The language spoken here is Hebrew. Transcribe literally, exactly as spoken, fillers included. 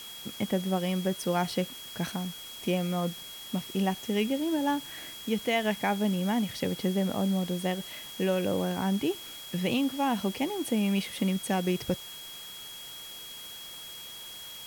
את הדברים בצורה שככה תהיה מאוד מפעילת טריגרים, אלא יותר רכה ונעימה. אני חושבת שזה מאוד מאוד עוזר לא לעורר אנטי. ואם כבר אנחנו כן נמצאים עם מישהו שנמצא בהתפתחות,